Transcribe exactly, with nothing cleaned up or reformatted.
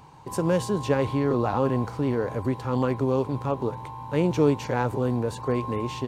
It's a message I hear loud and clear every time I go out in public. I enjoy traveling this great nation.